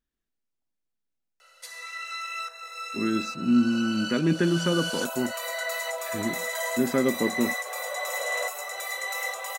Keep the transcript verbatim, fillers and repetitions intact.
Pues, mm, realmente lo he usado poco. Lo he usado poco.